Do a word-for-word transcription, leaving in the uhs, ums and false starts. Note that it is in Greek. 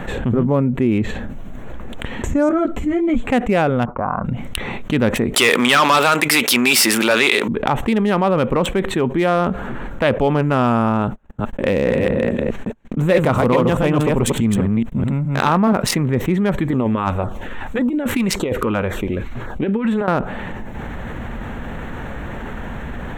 προπονητής, θεωρώ ότι δεν έχει κάτι άλλο να κάνει. Κοίταξε. Και μια ομάδα, αν την ξεκινήσεις, δηλαδή. Αυτή είναι μια ομάδα με prospects, η οποία τα επόμενα ε, δέκα χρόνια θα είναι στο προσκήνιο. Mm-hmm. Άμα συνδεθείς με αυτή την ομάδα, δεν την αφήνεις και εύκολα, ρε φίλε. Δεν μπορείς να.